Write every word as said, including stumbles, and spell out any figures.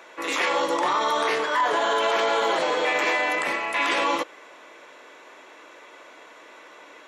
You're the one I love.